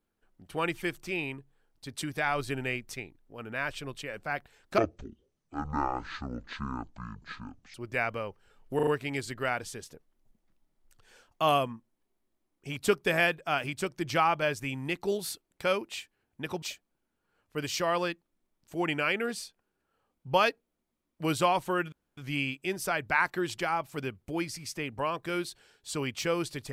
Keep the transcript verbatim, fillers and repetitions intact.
from twenty fifteen to two thousand eighteen. Won a national championship. In fact, couple of national championships with Dabo. We're working as a grad assistant. Um, he took the head. Uh, he took the job as the Nichols coach, Nichols for the Charlotte forty-niners, but was offered the inside backers job for the Boise State Broncos, so he chose to take